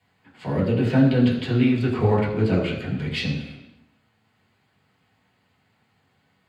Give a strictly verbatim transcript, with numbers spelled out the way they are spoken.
for the defendant to leave the court without a conviction.